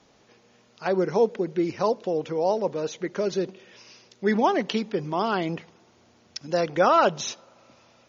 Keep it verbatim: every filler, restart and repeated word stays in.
I would hope would be helpful to all of us, because it we want to keep in mind that God's